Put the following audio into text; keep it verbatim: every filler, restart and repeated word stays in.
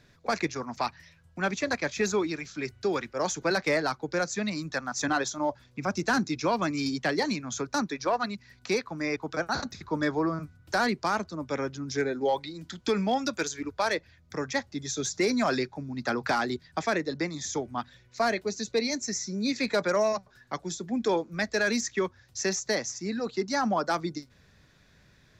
qualche giorno fa. Una vicenda che ha acceso i riflettori però su quella che è la cooperazione internazionale. Sono infatti tanti giovani italiani, non soltanto i giovani, che come cooperanti, come volontari partono per raggiungere luoghi in tutto il mondo per sviluppare progetti di sostegno alle comunità locali, a fare del bene. Insomma, fare queste esperienze significa però a questo punto mettere a rischio se stessi. Lo chiediamo a Davide